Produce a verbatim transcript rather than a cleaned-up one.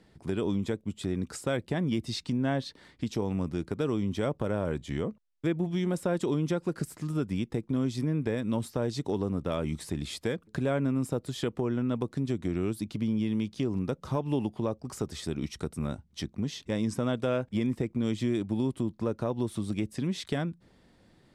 oyuncak bütçelerini kısarken yetişkinler hiç olmadığı kadar oyuncağa para harcıyor. Ve bu büyüme sadece oyuncakla kısıtlı da değil, teknolojinin de nostaljik olanı daha yükselişte. Klarna'nın satış raporlarına bakınca görüyoruz, iki bin yirmi iki yılında kablolu kulaklık satışları üç katına çıkmış. Yani insanlar daha yeni teknoloji Bluetooth'la kablosuzu getirmişken